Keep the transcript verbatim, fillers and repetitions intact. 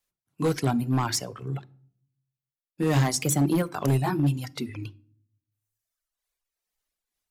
Gotlannin maaseudulla. Myöhäiskesän ilta oli lämmin ja tyyni.